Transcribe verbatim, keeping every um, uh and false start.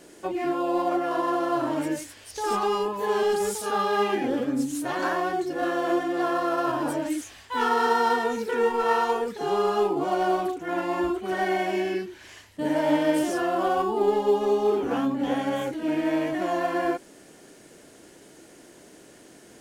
Your eyes stop the silence and the lies, and throughout the world proclaim, there's a war round Bethlehem.